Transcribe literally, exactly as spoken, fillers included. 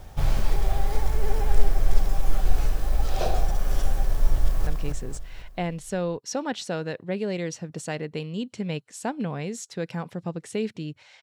Some cases. And so, so much so that regulators have decided they need to make some noise to account for public safety,